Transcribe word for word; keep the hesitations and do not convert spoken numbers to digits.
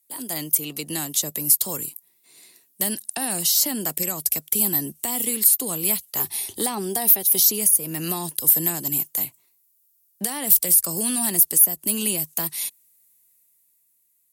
ländaren till vid Nödköpings torg. Den ökända piratkaptenen Beryl Stålhjärta landar för att förse sig med mat och förnödenheter. Därefter ska hon och hennes besättning leta